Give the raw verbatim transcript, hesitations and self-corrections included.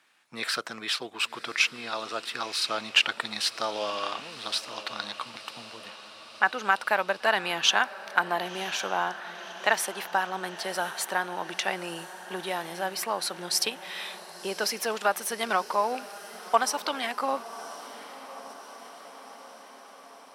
nech sa ten výsluh uskutoční, ale zatiaľ sa nič také nestalo a zastalo to na nejakom mŕtvom bode. Matúš, matka Roberta Remiáša, Anna Remiášová, teraz sedí v parlamente za stranu Obyčajní ľudia a nezávislé osobnosti. Je to síce už dvadsaťsedem rokov, ona sa v tom nejako